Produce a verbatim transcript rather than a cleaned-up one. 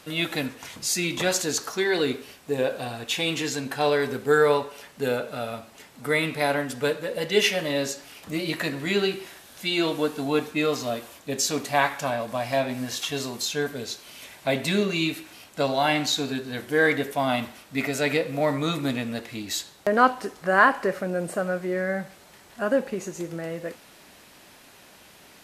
You can see just as clearly the uh, changes in color, the burl, the uh, grain patterns, but the addition is that you can really feel what the wood feels like. It's so tactile by having this chiseled surface. I do leave the lines so that they're very defined because I get more movement in the piece. They're not that different than some of your other pieces you've made.